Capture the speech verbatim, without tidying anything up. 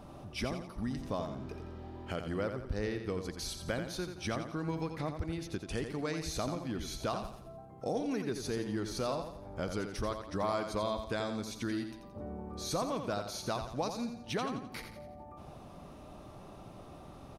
Junk refund. Have you ever paid those expensive junk removal companies to take away some of your stuff? Only to say to yourself, as a truck drives off down the street, some of that stuff wasn't junk.